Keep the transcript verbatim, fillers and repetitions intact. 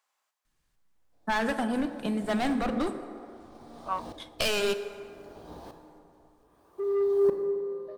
انا عايزه افهمك ان زمان برضو اه آه،